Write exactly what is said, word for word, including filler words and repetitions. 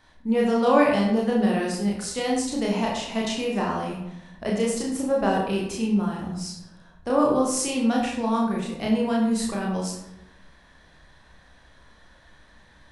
near the lower end of the meadows and extends to the Hetch Hetchy Valley, a distance of about eighteen miles, though it will seem much longer to anyone who scrambles